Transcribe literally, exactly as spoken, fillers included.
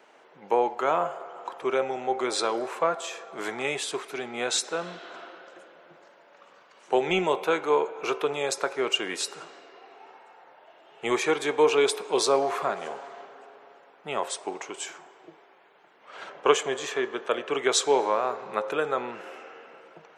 Boga, któremu mogę zaufać w miejscu, w którym jestem, pomimo tego, że to nie jest takie oczywiste. Miłosierdzie Boże jest o zaufaniu, nie o współczuciu. Prośmy dzisiaj, by ta liturgia słowa na tyle nam